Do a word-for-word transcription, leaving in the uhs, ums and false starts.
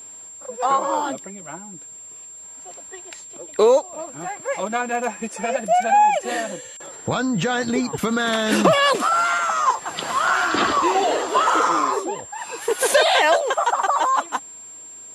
Oh, I'll bring it round. Is that the biggest stick? Oh. Oh, oh. oh no, no, no, turn, turn, turn. One giant leap for man. Phil!